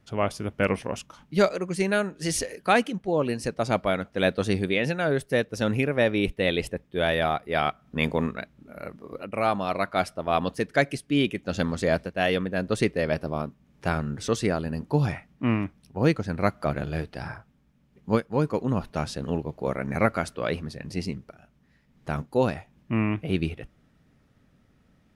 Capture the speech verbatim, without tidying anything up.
se vaan sitä perusroskaa. Joo, kun siinä on, siis kaikin puolin se tasapainottelee tosi hyvin. Ensin on just se, että se on hirveän viihteellistettyä ja, ja niin kuin draamaa rakastavaa, mutta sitten kaikki spiikit on semmoisia, että tämä ei ole mitään tosi T V:tä, vaan tämä on sosiaalinen koe. Mm. Voiko sen rakkauden löytää? Voiko unohtaa sen ulkokuoren ja rakastua ihmisen sisimpään? Tämä on koe, mm. ei viihdettä.